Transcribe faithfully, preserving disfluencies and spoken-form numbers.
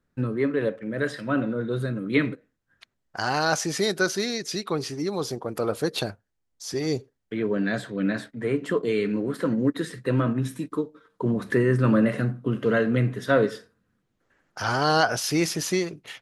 Noviembre, la primera semana, no el dos de noviembre. Ah, sí, sí, entonces sí, sí, coincidimos en cuanto a la fecha. Sí. Oye, buenas, buenas. De hecho, eh, me gusta mucho este tema místico, como ustedes lo manejan culturalmente, ¿sabes? Ah, sí, sí, sí.